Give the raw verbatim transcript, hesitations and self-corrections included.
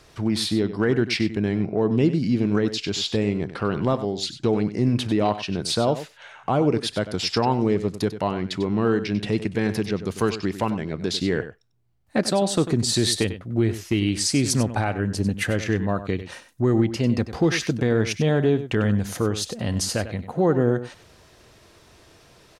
we see a greater cheapening, or maybe even rates just staying at current levels going into the auction itself, I would expect a strong wave of dip buying to emerge and take advantage of the first refunding of this year. That's also consistent with the seasonal patterns in the Treasury market, where we tend to push the bearish narrative during the first and second quarter,